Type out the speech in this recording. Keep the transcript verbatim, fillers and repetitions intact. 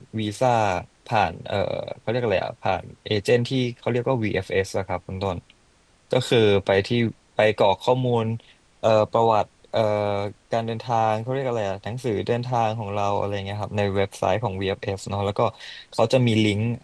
วีซ่าผ่านเอ่อเขาเรียกอะไรอ่ะผ่านเอเจนต์ที่เขาเรียกว่า วี เอฟ เอส อฟเอสอะครับคุณต้นก็คือไปที่ไปกรอกข้อมูลเอ่อประวัติเอ่อการเดินทางเขาเรียกอะไรอะหนังสือเดินทางของเราอะไรเงี้ยครับในเว็บไซต์ของ วี เอฟ เอส เอฟเอสเนาะแล้วก็เขาจะมีลิงก์